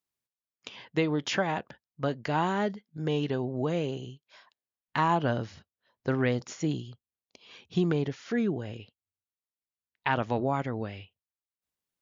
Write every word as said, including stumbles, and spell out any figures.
They were trapped, but God made a way out of the Red Sea. He made a freeway out of a waterway.